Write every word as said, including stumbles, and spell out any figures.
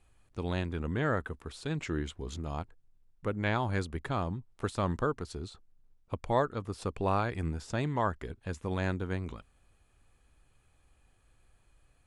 The land in America for centuries was not, but now has become, for some purposes, a part of the supply in the same market as the land of England.